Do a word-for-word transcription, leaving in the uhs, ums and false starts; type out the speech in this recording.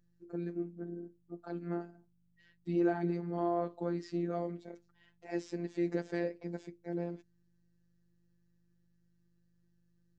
معلم مكالمة تقيل عليهم اه كويسين اه مش عارف. تحس إن في جفاء كده في الكلام.